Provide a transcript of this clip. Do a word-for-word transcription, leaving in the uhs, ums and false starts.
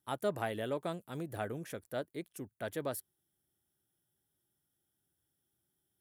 आतां भायल्या लोकांक आमी धाडूंक शकतात एक चुडटाचे बास्केट